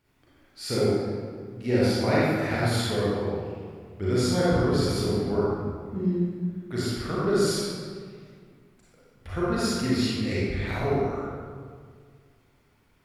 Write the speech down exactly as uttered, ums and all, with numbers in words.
So, yes, life has struggle, but this is why purpose is so important. Mm-hmm. Because purpose, purpose gives you a power